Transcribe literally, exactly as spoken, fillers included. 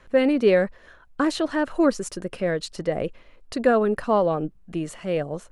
"Fanny dear, I shall have horses to the carriage to-day, to go and call on these Hales.